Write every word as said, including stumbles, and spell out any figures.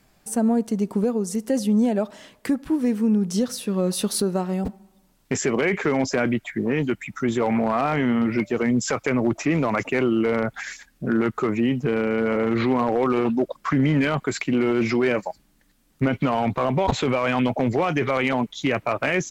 récemment été découvert aux États-Unis. Alors, que pouvez-vous nous dire sur, sur ce variant ? Et c'est vrai qu'on s'est habitué depuis plusieurs mois, je dirais une certaine routine dans laquelle euh, le Covid euh, joue un rôle beaucoup plus mineur que ce qu'il jouait avant. Maintenant, par rapport à ce variant, donc on voit des variants qui apparaissent